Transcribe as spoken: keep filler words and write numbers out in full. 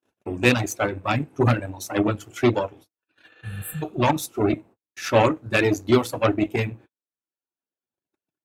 So then I started buying two hundred milliliters. I went through three bottles. So long story short, that is Dior Sauvage became